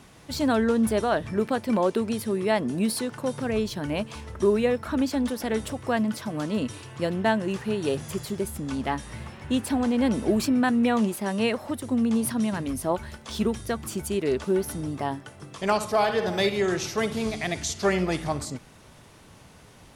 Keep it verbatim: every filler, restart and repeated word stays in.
수신 언론 재벌 루퍼트 머독이 소유한 뉴스 코퍼레이션의 로열 커미션 조사를 촉구하는 청원이 연방의회에 제출됐습니다. 이 청원에는 오십만 명 이상의 호주 국민이 서명하면서 기록적 지지를 보였습니다. In Australia, the media is shrinking and extremely concentrated.